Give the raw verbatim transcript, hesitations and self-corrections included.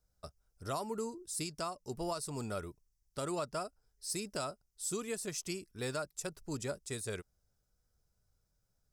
రాముడు, సీత ఉపవాసం ఉన్నారు, తరువాత సీత సూర్య షష్ఠి లేదా ఛత్ పూజ చేశారు.